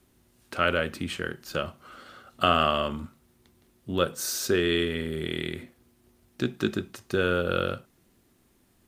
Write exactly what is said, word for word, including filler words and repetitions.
tie-dye t-shirt. So um, let's say, da, da, da, da, da.